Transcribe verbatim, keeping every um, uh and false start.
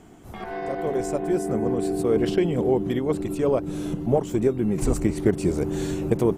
который, соответственно, выносит свое решение о перевозке тела в морг судебно-медицинской экспертизы. Это вот